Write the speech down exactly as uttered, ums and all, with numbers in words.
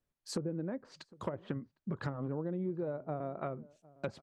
So then the next question becomes, and we're going to use a, a, a, a